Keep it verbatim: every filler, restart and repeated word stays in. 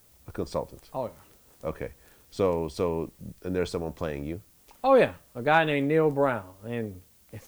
A consultant. Oh yeah. Okay. So so and there's someone playing you. Oh yeah, a guy named Neil Brown, and it's